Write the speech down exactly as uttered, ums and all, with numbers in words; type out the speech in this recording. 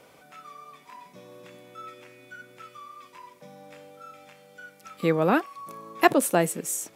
Et voilà, apple slices.